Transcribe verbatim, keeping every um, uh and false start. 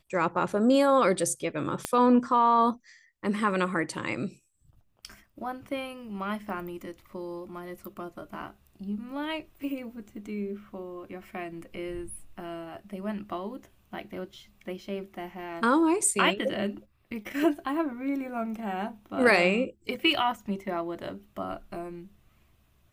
drop off a meal or just give him a phone call. I'm having a hard time. One thing my family did for my little brother that you might be able to do for your friend is uh, they went bald. Like they would sh- they shaved their hair. Oh, I see. I didn't because I have really long hair. But, right. Um, if he asked me to, I would have. But um,